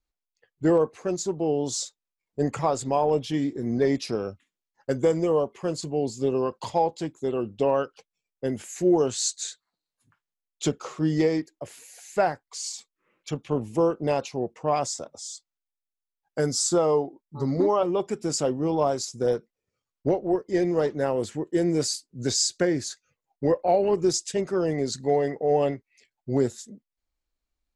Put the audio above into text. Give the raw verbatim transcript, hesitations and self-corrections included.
there are principles in cosmology, in nature, and then there are principles that are occultic, that are dark and forced to create effects to pervert natural process. And so the more I look at this, I realize that what we're in right now is we're in this, this space where all of this tinkering is going on with